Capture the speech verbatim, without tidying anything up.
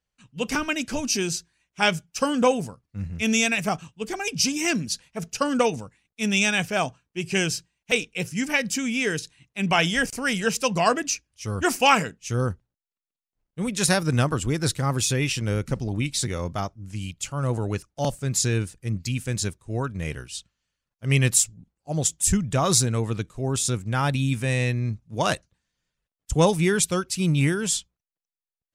Look how many coaches have turned over mm-hmm. in the N F L. Look how many G Ms have turned over in the N F L because, hey, if you've had two years and by year three you're still garbage, sure, you're fired. Sure. And we just have the numbers. We had this conversation a couple of weeks ago about the turnover with offensive and defensive coordinators. I mean, it's almost two dozen over the course of not even, what, twelve years, thirteen years?